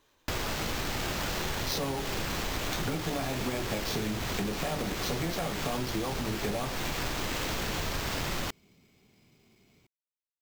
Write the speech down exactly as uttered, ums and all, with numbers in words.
So good thing I had Grandpack sitting in the cabinet. So here's how it comes. We open it up.